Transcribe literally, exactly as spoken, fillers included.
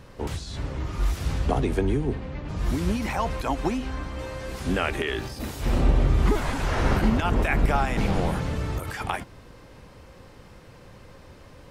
Not even you. We need help, don't we? Not his. I'm not that guy anymore. Look, I...